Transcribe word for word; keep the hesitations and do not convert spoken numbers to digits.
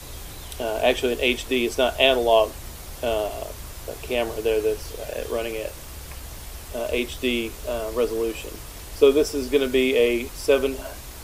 uh, actually an H D. It's not analog uh, camera there that's uh, running at uh, H D uh, resolution. So this is going to be a seven